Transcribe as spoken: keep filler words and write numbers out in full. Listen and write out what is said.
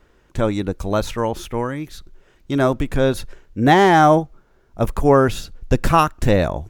tell you the cholesterol stories, you know, because now, of course, the cocktail,